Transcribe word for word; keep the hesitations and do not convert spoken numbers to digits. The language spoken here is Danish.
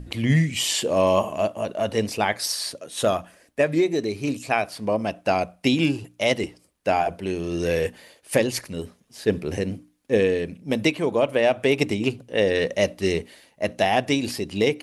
lys og, og, og den slags. Så der virkede det helt klart som om, at der er del af det, der er blevet øh, falsknet, simpelthen. Øh, men det kan jo godt være begge dele, øh, at, øh, at der er dels et læk,